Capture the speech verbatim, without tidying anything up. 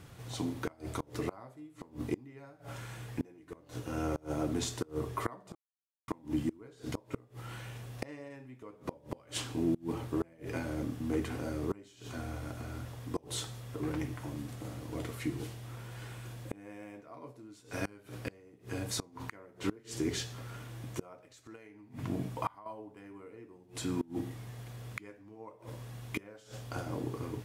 some guy called Ravi from India, and then we got uh, Mister Crowton from the U S, a doctor, and we got Bob Boyce, who uh, made uh, race uh, uh, boats running on uh, water fuel. And all of those have, a, have some characteristics that explain how they were able to get more gas uh,